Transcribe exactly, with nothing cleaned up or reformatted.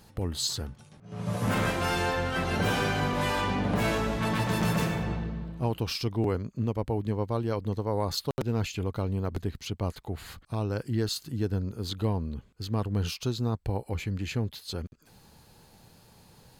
Polsce. A oto szczegóły. Nowa Południowa Walia odnotowała sto jedenaście lokalnie nabytych przypadków, ale jest jeden zgon. Zmarł mężczyzna po osiemdziesiątce.